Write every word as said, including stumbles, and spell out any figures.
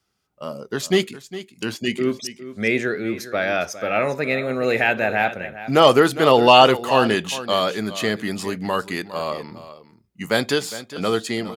Uh, they're sneaky. They're sneaky. They're sneaky. Oops, oops, major oops by us, but I don't think anyone really had that happening. No, there's been a lot of carnage uh, in the Champions League market. Um, Juventus, another team,